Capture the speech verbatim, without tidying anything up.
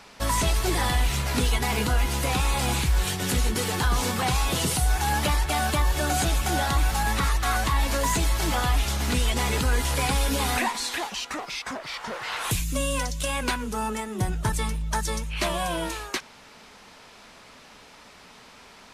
네 어깨만 보면 난 어질 어질해.